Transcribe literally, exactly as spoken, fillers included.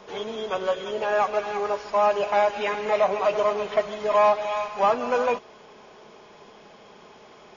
المؤمنين الذين يعملون الصالحات أن لهم أجرا كبيرا وأن الذين